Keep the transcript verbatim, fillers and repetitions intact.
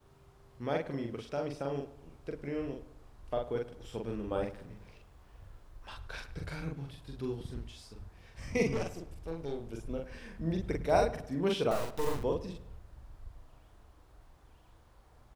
майка ми и баща ми само, те примерно това, което особено майка ми. Ма как така работите до осем часа? И аз се опитвам да обясна. Ми така, като имаш работа, работиш